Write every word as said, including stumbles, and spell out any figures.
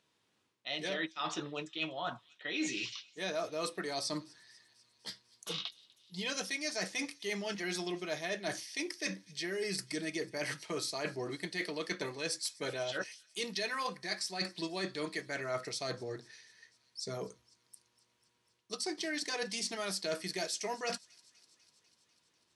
And yep. Terry Thompson wins game one. Crazy. Yeah, that, that was pretty awesome. You know, the thing is, I think game one, Jerry's a little bit ahead, and I think that Jerry's going to get better post-sideboard. We can take a look at their lists, but uh, sure. in general, decks like blue-white don't get better after sideboard. So, looks like Jerry's got a decent amount of stuff. He's got Stormbreath